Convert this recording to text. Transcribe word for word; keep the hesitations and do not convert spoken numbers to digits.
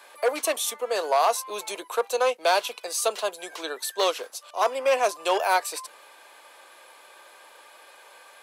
Every time Superman lost, it was due to kryptonite, magic, and sometimes nuclear explosions. Omni-Man has no access to